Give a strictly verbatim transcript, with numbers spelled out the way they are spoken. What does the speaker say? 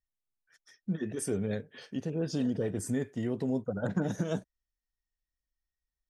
ね、ですよね。イタリア人みたいですねって言おうと思ったら